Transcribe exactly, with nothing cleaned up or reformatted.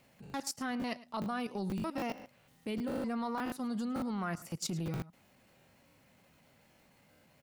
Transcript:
kaç tane aday oluyor ve belli oylamalar sonucunda bunlar seçiliyor.